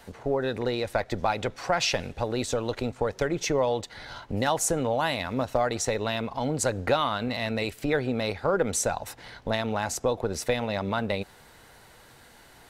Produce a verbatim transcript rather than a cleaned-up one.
Reportedly affected by depression. Police are looking for thirty-two-year-old Nelson Lamb. Authorities say Lamb owns a gun and they fear he may hurt himself. Lamb last spoke with his family on Monday.